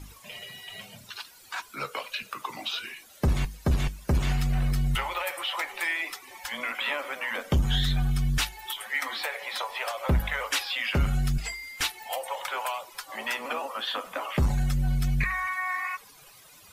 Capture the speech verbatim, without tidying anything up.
La partie peut commencer. Je voudrais vous souhaiter une bienvenue à tous. Celui ou celle qui sortira vainqueur d'ici jeu remportera une énorme somme d'argent.